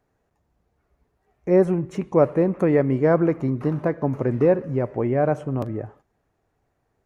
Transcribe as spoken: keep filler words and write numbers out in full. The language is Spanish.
Es un chico atento y amigable que intenta comprender y apoyar a su novia.